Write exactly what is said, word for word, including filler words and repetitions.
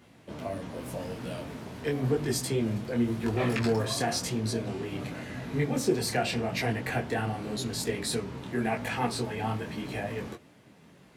article followed that. And with this team, I mean, you're one of the more assessed teams in the league. I mean, what's the discussion about trying to cut down on those mistakes so you're not constantly on the P K?